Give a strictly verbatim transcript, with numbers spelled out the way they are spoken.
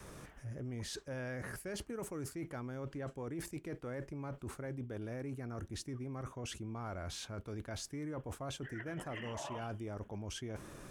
Εμείς. Ε, χθες πληροφορηθήκαμε ότι απορρίφθηκε το αίτημα του Φρέντι Μπελέρη για να ορκιστεί δήμαρχος Χιμάρας. Το δικαστήριο αποφάσισε ότι δεν θα δώσει άδεια ορκομοσία